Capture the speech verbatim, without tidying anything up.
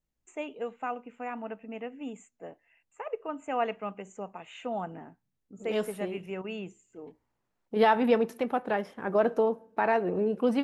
Sei, eu falo que foi amor à primeira vista. Sabe quando você olha para uma pessoa apaixona? Não sei Eu se você já sei. viveu isso. Já vivi há muito tempo atrás. Agora eu tô parada. Inclusive,